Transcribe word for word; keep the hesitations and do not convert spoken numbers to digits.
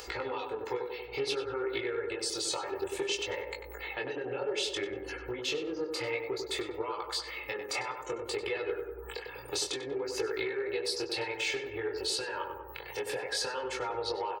come up and put his or her ear against the side of the fish tank. And then another student reach into the tank with two rocks and tap them together. The student with their ear against the tank shouldn't hear the sound. In fact, sound travels a lot